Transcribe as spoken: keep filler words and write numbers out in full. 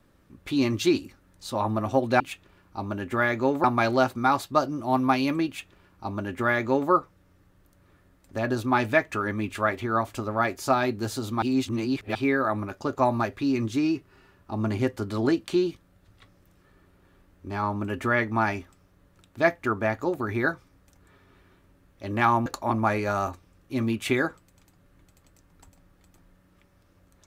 P N G. So I'm going to hold down, I'm going to drag over on my left mouse button on my image. I'm going to drag over. That is my vector image right here off to the right side. This is my here. I'm going to click on my P N G. I'm going to hit the delete key. Now I'm going to drag my vector back over here. And now I'm on my uh, image here.